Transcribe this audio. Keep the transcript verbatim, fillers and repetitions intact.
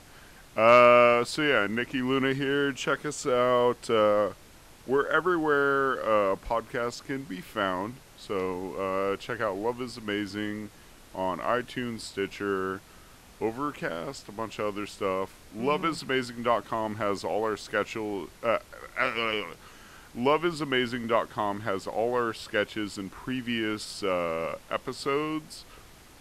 Uh, so yeah, Nikki Luna here. Check us out. Uh, we're everywhere uh, podcasts can be found. So uh, check out Love is Amazing on iTunes, Stitcher, Overcast, a bunch of other stuff. Mm-hmm. love is amazing dot com has all our schedule. Uh, uh, love is amazing dot com has all our sketches and previous uh, episodes.